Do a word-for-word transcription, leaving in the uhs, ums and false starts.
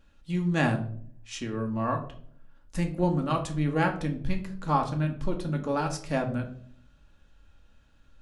"You men," she remarked, "think women ought to be wrapped in pink cotton and put in a glass cabinet."